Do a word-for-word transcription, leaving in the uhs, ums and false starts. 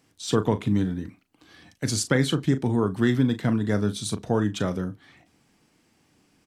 Circle Community. It's a space for people who are grieving to come together to support each other